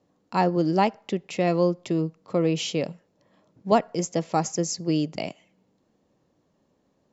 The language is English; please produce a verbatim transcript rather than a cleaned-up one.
I would like to travel to Croatia. What is the fastest way there?